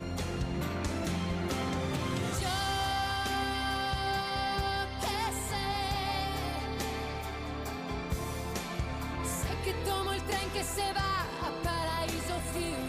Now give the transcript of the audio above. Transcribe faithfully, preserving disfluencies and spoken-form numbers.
Se va a Paraíso Fiume.